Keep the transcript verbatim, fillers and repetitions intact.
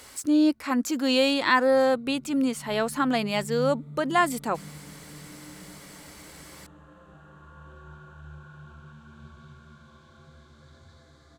क'चनि खान्थि गैयै आरो बे टीमनि सायाव सामलायनाया जोबोद लाजिथाव!